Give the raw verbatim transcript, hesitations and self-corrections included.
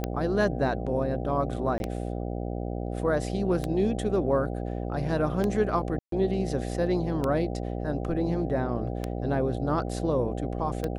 I led that boy a dog's life. For as he was new to the work, I had a hundred opportunities of setting him right and putting him down, and I was not slow to profit